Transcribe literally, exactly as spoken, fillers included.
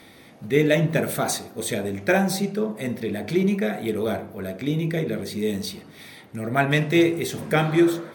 de la interfase, o sea, del tránsito entre la clínica y el hogar, o la clínica y la residencia. Normalmente esos cambios